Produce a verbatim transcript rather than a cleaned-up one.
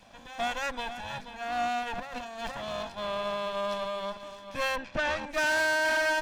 حرمت الله ولا خاف دل تنگم